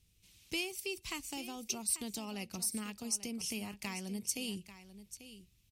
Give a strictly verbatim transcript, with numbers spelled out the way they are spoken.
Beth fydd pethau fel dros Nadolig os nag oes dim lle ar gael yn y tŷ?